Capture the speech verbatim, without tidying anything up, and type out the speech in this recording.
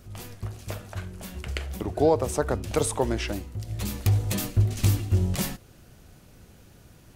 Руколата сака дрско мешање.